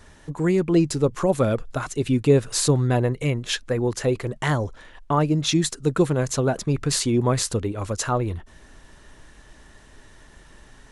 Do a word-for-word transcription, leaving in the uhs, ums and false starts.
Agreeably to the proverb that if you give some men an inch, they will take an ell, I induced the governor to let me pursue my study of Italian.